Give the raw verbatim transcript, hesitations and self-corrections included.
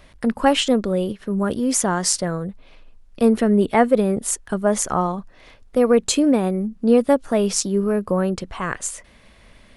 Unquestionably, from what you saw, Stone, and from the evidence of us all, there were two men near the place you were going to pass.